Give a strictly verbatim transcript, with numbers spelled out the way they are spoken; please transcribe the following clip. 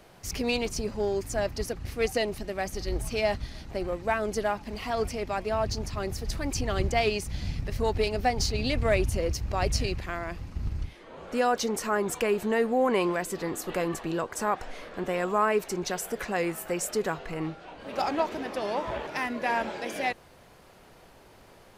This community hall served as a prison for the residents here. They were rounded up and held here by the Argentines for twenty-nine days before being eventually liberated by two para. The Argentines gave no warning residents were going to be locked up, and they arrived in just the clothes they stood up in. We got a knock on the door and um, they said